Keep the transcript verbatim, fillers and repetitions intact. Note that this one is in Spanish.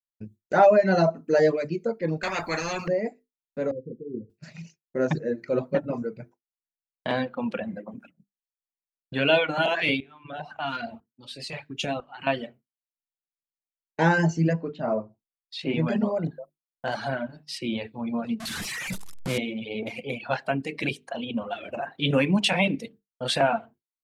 Ah, bueno, la Playa Huequito, que nunca me acuerdo dónde es, pero sé que digo. Pero eh, conozco el nombre, pues. Ah, comprendo, comprendo. Yo la verdad he ido más a, no sé si has escuchado, a Raya. Ah, sí, la he escuchado. Sí, Dicen que es muy bueno, bonito. ajá, sí, es muy bonito. Eh, es bastante cristalino, la verdad. Y no hay mucha gente. O sea,